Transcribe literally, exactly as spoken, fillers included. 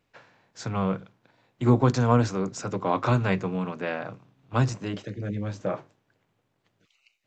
その居心地の悪さとさとかわかんないと思うので、マジで行きたくなりました。